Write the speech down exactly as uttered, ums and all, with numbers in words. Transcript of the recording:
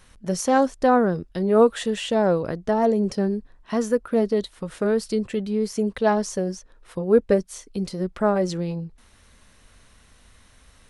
The South Durham and Yorkshire Show at Darlington has the credit for first introducing classes for whippets into the prize ring.